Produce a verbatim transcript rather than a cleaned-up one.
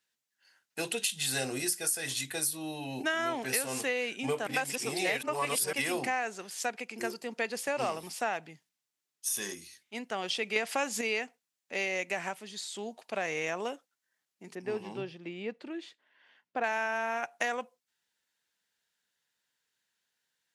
Eu tô te dizendo isso, que essas dicas o Não, meu eu sei. Então, mas você aqui em casa, você sabe que aqui em casa eu tenho um pé de acerola, hum. não sabe? Sei. Então, eu cheguei a fazer é, garrafas de suco para ela, entendeu? Uhum. De dois litros, para ela